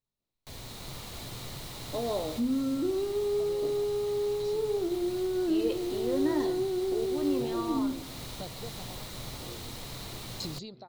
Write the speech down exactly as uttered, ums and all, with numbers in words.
어. 이유, 이유는 오 분이면